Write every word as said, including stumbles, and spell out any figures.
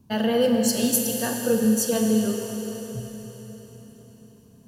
La Red Museística Provincial de Lugo.